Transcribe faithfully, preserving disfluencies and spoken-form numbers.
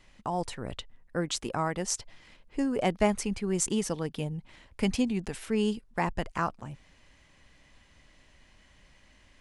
"Alter it," urged the artist, who, advancing to his easel again, continued the free, rapid outline.